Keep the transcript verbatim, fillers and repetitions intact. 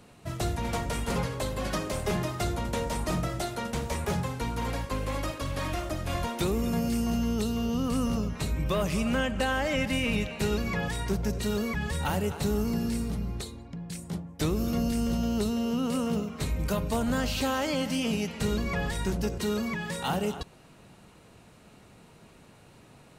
तू बहिना डायरी तू तू तू तू अरे तू तू गपना शायरी तू तू तू तू अरे